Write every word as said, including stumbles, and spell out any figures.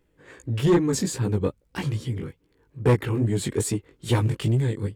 Game ꯑꯁꯤ ꯁꯥꯟꯅꯕ ꯑꯩꯅ ꯌꯦꯡꯂꯣꯏ꯫ ꯕꯦꯛꯒ꯭ꯔꯥꯎꯟ ꯃ꯭ꯌꯨꯖꯤꯛ ꯑꯁꯤ ꯌꯥꯝꯅ ꯀꯤꯅꯤꯡꯉꯥꯏ ꯑꯣꯏ꯫